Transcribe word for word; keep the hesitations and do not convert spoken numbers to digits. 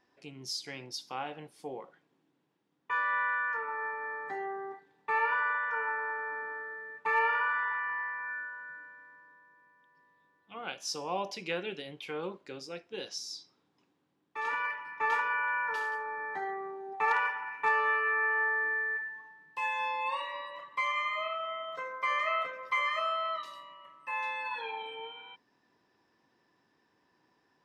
in strings five and four. Alright, so all together the intro goes like this.